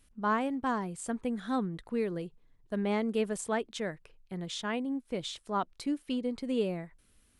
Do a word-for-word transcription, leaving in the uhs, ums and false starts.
By and by something hummed queerly. The man gave a slight jerk, and a shining fish flopped two feet into the air.